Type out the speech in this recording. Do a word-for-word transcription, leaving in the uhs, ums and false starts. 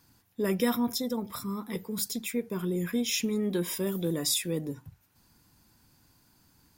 La garantie d'emprunt est constituée par les riches mines de fer de la Suède.